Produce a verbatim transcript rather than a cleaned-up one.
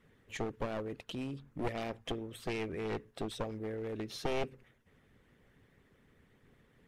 your private key. You have to save it to somewhere really safe.